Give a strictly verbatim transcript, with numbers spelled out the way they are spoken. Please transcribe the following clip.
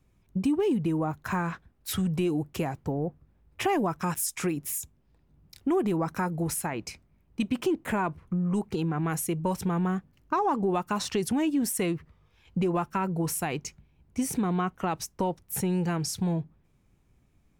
the way you dey waka too dey okay at all. Try waka straight. No dey waka go side. The pikin crab look im mama say, but mama, how I go waka straight when you say dey waka go side? This mama crab stop think am small.